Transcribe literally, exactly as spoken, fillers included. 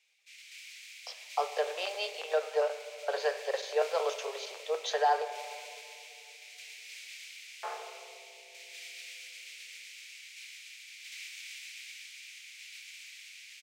El termini i lloc de presentació de la sol·licitud serà